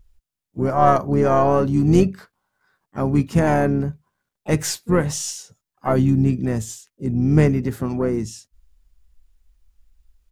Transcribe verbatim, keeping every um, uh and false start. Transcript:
We are we are all unique, and we can express our uniqueness in many different ways.